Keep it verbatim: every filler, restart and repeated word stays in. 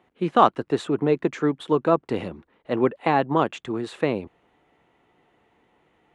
He thought that this would make the troops look up to him and would add much to his fame.